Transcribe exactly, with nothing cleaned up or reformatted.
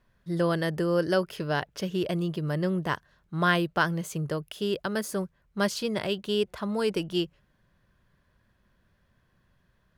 ꯂꯣꯟ ꯑꯗꯨ ꯂꯧꯈꯤꯕ ꯆꯍꯤ ꯑꯅꯤꯒꯤ ꯃꯅꯨꯡꯗ ꯃꯥꯏ ꯄꯥꯛꯅ ꯁꯤꯡꯗꯣꯛꯈꯤ ꯑꯃꯁꯨꯡ ꯃꯁꯤꯅ ꯑꯩꯒꯤ ꯊꯝꯃꯣꯏꯗꯒꯤ